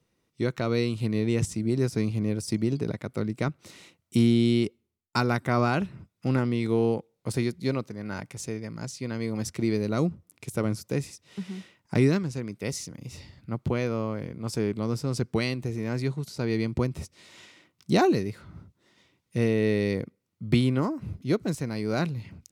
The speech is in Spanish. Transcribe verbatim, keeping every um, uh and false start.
Yo acabé ingeniería civil, yo soy ingeniero civil de la Católica. Y al acabar, un amigo, o sea, yo, yo no tenía nada que hacer y demás, y un amigo me escribe de la U, que estaba en su tesis. Uh-huh. Ayúdame a hacer mi tesis, me dice. No puedo, eh, no sé, no, no sé puentes y demás. Yo justo sabía bien puentes. Ya le dijo. Eh, vino, yo pensé en ayudarle.